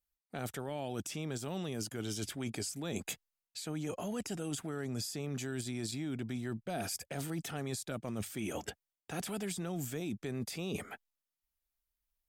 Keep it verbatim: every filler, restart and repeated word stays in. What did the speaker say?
After all, a team is only as good as its weakest link, so you owe it to those wearing the same jersey as you to be your best every time you step on the field. That's why there's no vape in team.